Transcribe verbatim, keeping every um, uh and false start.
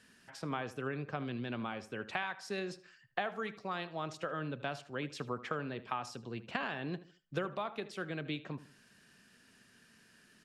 maximize their income and minimize their taxes. Every client wants to earn the best rates of return they possibly can. Their buckets are going to be completely